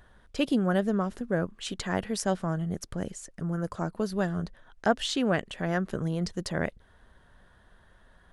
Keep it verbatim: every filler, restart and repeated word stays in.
Taking one of them off the rope, she tied herself on in its place, and when the clock was wound, up she went triumphantly into the turret.